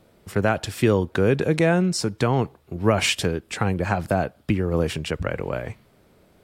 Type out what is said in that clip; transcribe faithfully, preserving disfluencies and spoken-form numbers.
for that to feel good again. So don't rush to trying to have that be your relationship right away.